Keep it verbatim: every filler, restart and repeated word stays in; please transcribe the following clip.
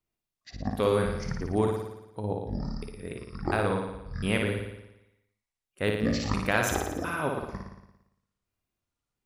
todo en yogurt o eh, helado, nieve que hay en casa. ¡Wow!